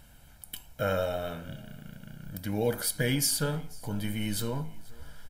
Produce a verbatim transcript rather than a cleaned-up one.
ehm, di workspace condiviso